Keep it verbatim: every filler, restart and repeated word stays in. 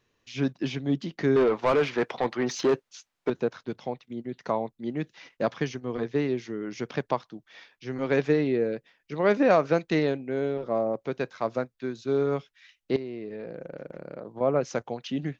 je, je me dis que voilà, je vais prendre une sieste peut-être de trente minutes, quarante minutes, et après je me réveille et je, je prépare tout. Je me réveille, euh, je me réveille à vingt et une heures, à, peut-être à vingt-deux heures, et euh, voilà, ça continue.